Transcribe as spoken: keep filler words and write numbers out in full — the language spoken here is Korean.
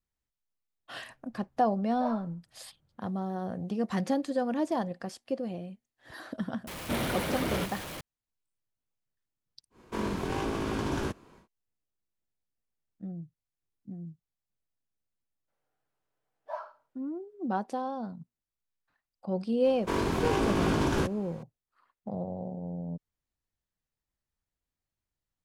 갔다 오면 아마 네가 반찬 투정을 하지 않을까 싶기도 해. 걱정된다. 음, 음, 음. 음, 맞아. 거기에 풀이 있어가지고, 어,